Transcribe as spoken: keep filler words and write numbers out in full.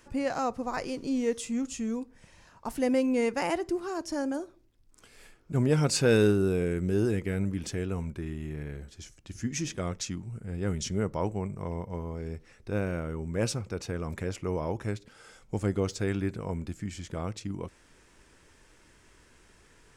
Per er på vej ind i tyve tyve. Og Flemming, hvad er det, du har taget med? Nå, jeg har taget med, at jeg gerne vil tale om det, det fysiske aktiv. Jeg er jo ingeniør af baggrund, og, og der er jo masser, der taler om cashflow og afkast. Hvorfor ikke også tale lidt om det fysiske aktiv?